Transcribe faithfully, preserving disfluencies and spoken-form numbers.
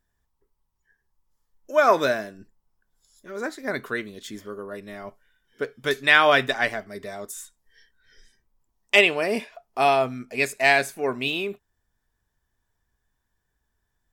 Well then, I was actually kind of craving a cheeseburger right now, but but now I, I have my doubts. Anyway, um, I guess as for me,